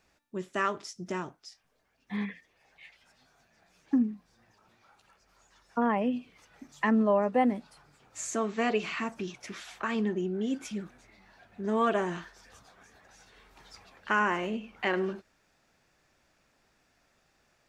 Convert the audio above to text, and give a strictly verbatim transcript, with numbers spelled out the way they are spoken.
without doubt. I am Laura Bennett. So very happy to finally meet you, Laura. I am